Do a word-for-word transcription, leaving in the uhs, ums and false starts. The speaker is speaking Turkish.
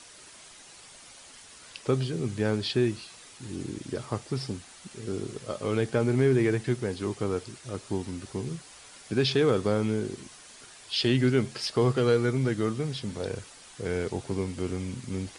Tabii canım, yani şey, e, ya haklısın. E, Örneklendirmeye bile gerek yok bence, o kadar haklı olduğum bir konu. Bir de şey var, ben hani şeyi görüyorum, psikolog adaylarını da gördüğüm için bayağı e, okuduğum bölümün